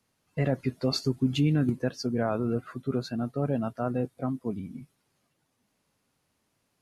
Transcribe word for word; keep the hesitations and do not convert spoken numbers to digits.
Era piuttosto cugino di terzo grado del futuro senatore Natale Prampolini.